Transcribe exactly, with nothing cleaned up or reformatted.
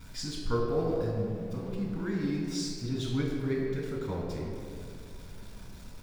This is purple, and though he breathes, it is with great difficulty.